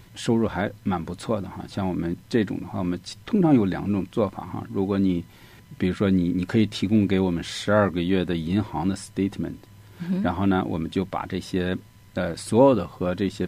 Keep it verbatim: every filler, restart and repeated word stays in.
收入还蛮不错的哈。像我们这种的话，我们通常有两种做法哈。如果你比如说你你可以提供给我们十二个月的银行的 statement，嗯、然后呢，我们就把这些呃所有的和这些